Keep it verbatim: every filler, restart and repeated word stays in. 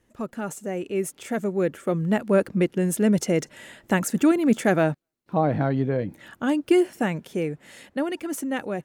Podcast today is Trevor Wood from Network Midlands Limited. Thanks for joining me, Trevor. Hi, how are you doing? I'm good, thank you. Now, when it comes to networking,